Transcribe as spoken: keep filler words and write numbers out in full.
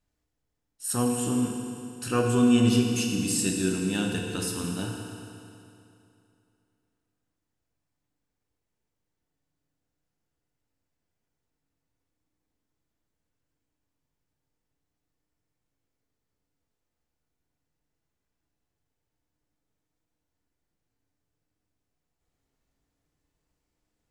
Samsun Trabzon'u yenecekmiş gibi hissediyorum ya deplasmanda.